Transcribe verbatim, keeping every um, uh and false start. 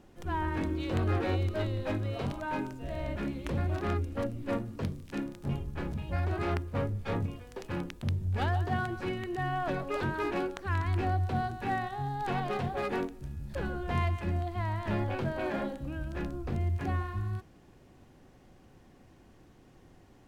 Find you be doing rock steady. Well, don't you know I'm the kind of a girl who likes to have a groovy time.